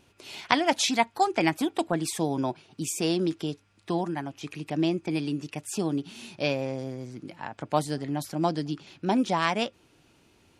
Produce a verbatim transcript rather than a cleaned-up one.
Allora ci racconta innanzitutto quali sono i semi che tornano ciclicamente nelle indicazioni eh, a proposito del nostro modo di mangiare.